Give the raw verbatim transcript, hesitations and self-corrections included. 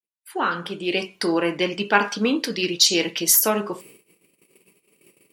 Fu anche direttore del Dipartimento di Ricerche Storico